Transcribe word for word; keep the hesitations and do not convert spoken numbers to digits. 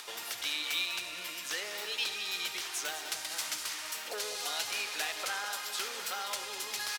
Auf die Insel Ibiza, Oma, die bleibt brav zu Haus.